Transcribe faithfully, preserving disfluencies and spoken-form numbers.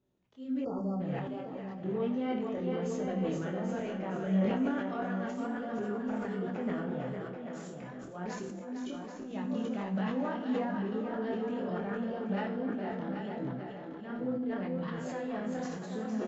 Ya, keduanya diterima sebagaimana mereka menerima orang asing yang belum pernah dikenalnya. Wasit meyakinkan bahwa ia belum mengerti orang yang baru datang itu, namun dengan bahasa yang tersusun